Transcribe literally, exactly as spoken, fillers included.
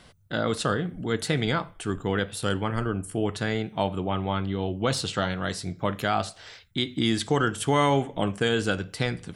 Uh, oh, sorry, we're teaming up to record episode one hundred fourteen of the one one, your West Australian Racing podcast. It is quarter to twelve on Thursday, the tenth of